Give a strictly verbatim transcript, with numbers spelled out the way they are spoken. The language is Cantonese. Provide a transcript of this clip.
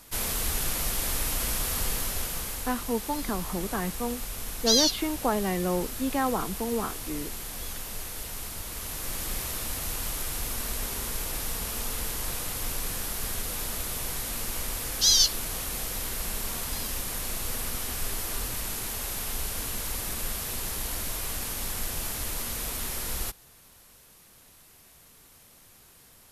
八號風球好大風，又一村桂麗路依家橫風橫雨。